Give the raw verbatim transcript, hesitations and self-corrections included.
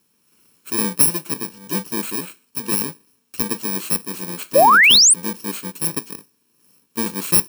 For embodied temperature decreases, again, temperature receptors are restored to check the decrease in temperature. These receptors